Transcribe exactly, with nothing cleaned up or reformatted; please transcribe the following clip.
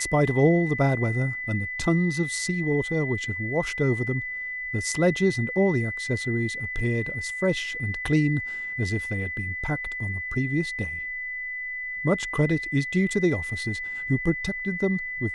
spite of all the bad weather and the tons of seawater which had washed over them, the sledges and all the accessories appeared as fresh and clean as if they had been packed on the previous day. Much credit is due to the officers who protected them with